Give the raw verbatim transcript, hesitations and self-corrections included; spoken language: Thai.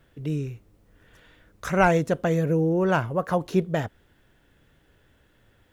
ดีใครจะไปรู้ล่ะว่าเขาคิดแบบ